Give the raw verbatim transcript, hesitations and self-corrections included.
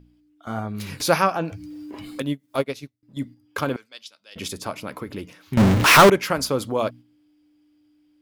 Um, so how and and you, I guess you you kind of mentioned that there just to touch on that quickly. Mm. How do transfers work?